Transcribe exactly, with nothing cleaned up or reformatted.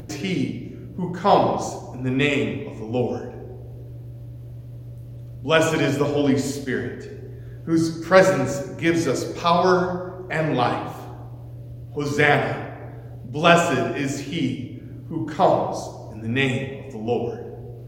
is he who comes in the name of the Lord. Blessed is the Holy Spirit, whose presence gives us power and life. Hosanna, blessed is he who comes in the name of the Lord.